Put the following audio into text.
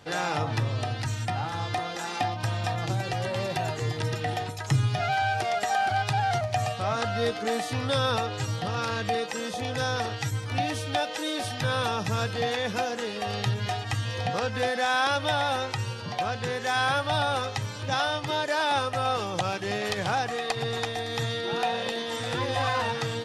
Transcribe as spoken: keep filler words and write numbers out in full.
Ram Ram Ram Hare Hare Hare Krishna Hare Krishna Krishna Krishna Hare Hare Hare Ram Hare Ram Ram Ram Hare Hare.